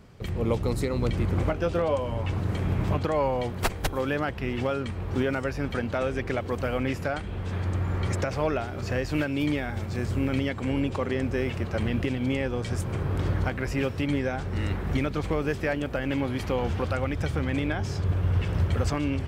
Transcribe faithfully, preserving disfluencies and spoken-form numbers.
o lo considero un buen título. Aparte otro, otro problema que igual pudieron haberse enfrentado es de que la protagonista está sola, o sea, es una niña, o sea, es una niña común y corriente que también tiene miedos, es, ha crecido tímida, mm. y en otros juegos de este año también hemos visto protagonistas femeninas, pero son